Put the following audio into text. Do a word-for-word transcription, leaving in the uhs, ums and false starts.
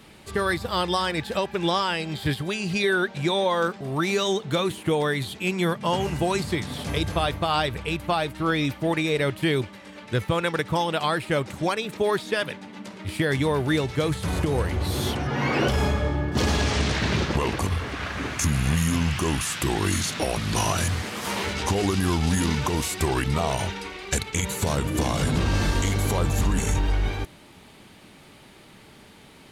Stories online, it's open lines as we hear your real ghost stories in your own voices. eight five five, eight five three, four eight zero two. The phone number to call into our show twenty-four seven to share your real ghost stories. Welcome to Real Ghost Stories Online. Call in your real ghost story now at eight five five, eight five three,